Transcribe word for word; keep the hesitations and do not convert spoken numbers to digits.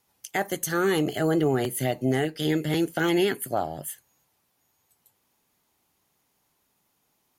At the time, Illinois had no campaign finance laws.